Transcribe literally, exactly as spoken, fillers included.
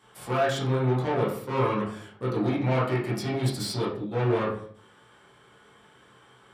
fractionally, we'll call it firm, but the wheat market continues to slip lower.